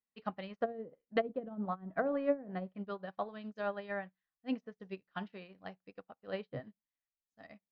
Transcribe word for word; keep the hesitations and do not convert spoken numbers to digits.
companies, so they get online earlier and they can build their followings earlier. And I think it's just a big country, like bigger population. So